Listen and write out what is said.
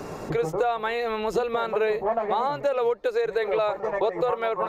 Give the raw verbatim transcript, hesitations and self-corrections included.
ಕ್ರಿಸ್ತ ಮೈ ಮುಸಲ್ಮಾನರು ಮಹಾಂತೆಲ್ಲ ಒಟ್ಟು ಸೇರಿದಂಗಳ ಒತ್ತೋರ್ಮೆ